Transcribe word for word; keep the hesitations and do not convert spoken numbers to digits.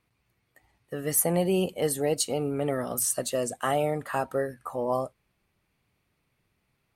The vicinity is rich in minerals such as iron, copper, coal.